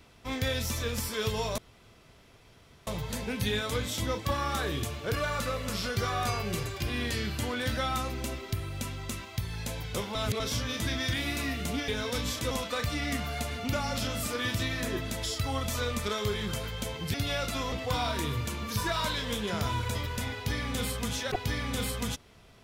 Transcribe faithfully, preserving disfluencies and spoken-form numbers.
вместе свело. Девочка пай, рядом жиган и хулиган. В нашей Твери девочка у таких, даже среди шкур центровых, где нету пай. Взяли меня, ты не скучай, ты не скучай.